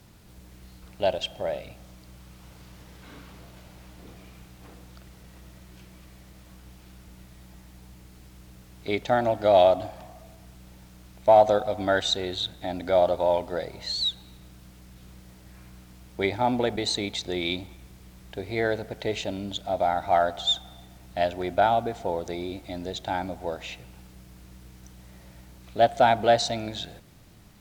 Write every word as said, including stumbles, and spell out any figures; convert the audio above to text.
Let us pray. Eternal God, Father of mercies and God of all grace, we humbly beseech Thee to hear the petitions of our hearts as we bow before Thee in this time of worship. Let Thy blessings